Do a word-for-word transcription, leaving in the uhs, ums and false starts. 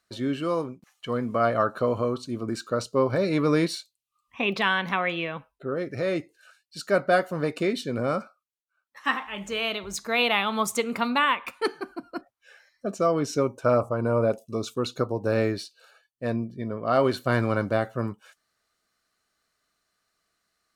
As usual, joined by our co-host, Ivelisse Crespo. Hey, Ivelisse. Hey, John. How are you? Great. Hey, just got back from vacation, huh? I did. It was great. I almost didn't come back. That's always so tough. I know that those first couple of days. And, you know, I always find when I'm back from